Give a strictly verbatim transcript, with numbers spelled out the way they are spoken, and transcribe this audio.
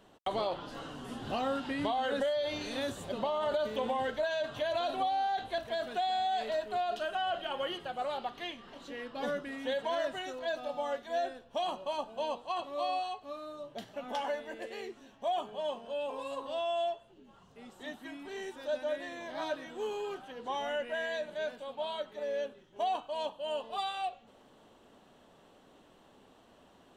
How about Barbie? Barbie! Escobar, Escobar, Greg, que era nueva, que te entonces no, mi abuelita, perdón, aquí. Che Barbie, Che Barbie, Escobar, Greg, ho ho ho ho ho. Barbie, ho ho ho ho ho. Y su fin se tenía a ningún Che Barbie, Escobar, Greg, ho ho ho ho.